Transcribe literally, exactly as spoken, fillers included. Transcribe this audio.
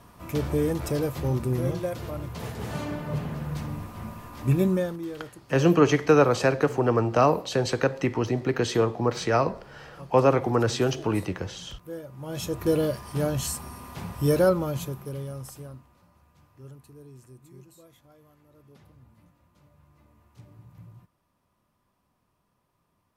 Köpeğin telef olduğunu. És un projecte de recerca fonamental sense cap tipus d'implicació comercial o de recomanacions polítiques. Ve manşetlere yans yerel manşetlere yansıyan görüntüleri izletiyoruz. Büyükbaş hayvanlara dokunmuyor.